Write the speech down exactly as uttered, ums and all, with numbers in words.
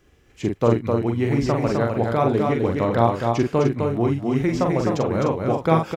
絕對唔會以犧牲我哋嘅國家利益為代價，絕對唔會以犧牲我哋作為一個國家